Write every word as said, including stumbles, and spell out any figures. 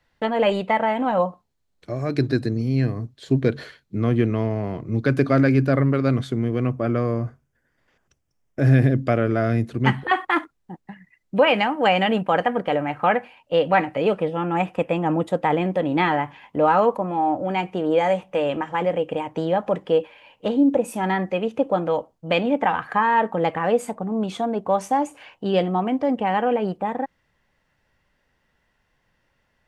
tocando la guitarra de nuevo. Ah, qué entretenido, súper. No, yo no, nunca he tocado la guitarra en verdad, no soy muy bueno para los, para los instrumentos. Bueno, bueno, no importa porque a lo mejor, eh, bueno, te digo que yo no es que tenga mucho talento ni nada, lo hago como una actividad, este, más vale recreativa porque es impresionante, ¿viste? Cuando venís de trabajar con la cabeza, con un millón de cosas y el momento en que agarro la guitarra,